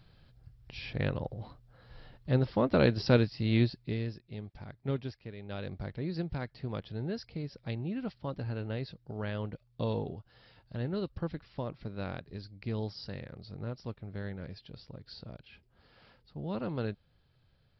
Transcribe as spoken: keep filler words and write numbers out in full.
channel. And the font that I decided to use is Impact. No, just kidding, not Impact. I use Impact too much. And in this case, I needed a font that had a nice round O. And I know the perfect font for that is Gill Sans. And that's looking very nice, just like such. So what I'm going to